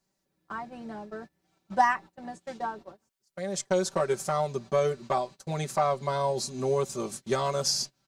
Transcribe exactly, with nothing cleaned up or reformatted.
I D number back to Mister Douglas. The Spanish Coast Guard had found the boat about twenty-five miles north of Llanes,